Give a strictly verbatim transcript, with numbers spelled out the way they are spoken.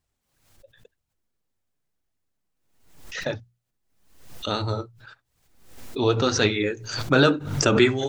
हाँ हाँ, वो तो सही है। मतलब तभी वो